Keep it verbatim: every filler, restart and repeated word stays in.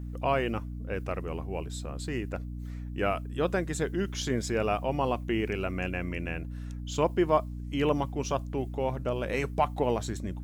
aina, ei tarvitse olla huolissaan siitä. Ja jotenkin se yksin siellä omalla piirillä meneminen, sopiva ilma kun sattuu kohdalle, ei ole pakko olla siis niinku